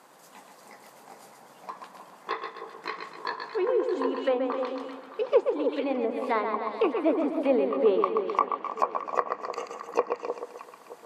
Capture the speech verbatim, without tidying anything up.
Were you sleeping? You're sleeping in the sun. You're such a silly baby.